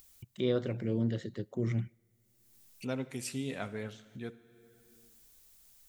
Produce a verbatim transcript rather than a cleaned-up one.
¿Qué otras preguntas se te ocurren? Claro que sí. A ver, yo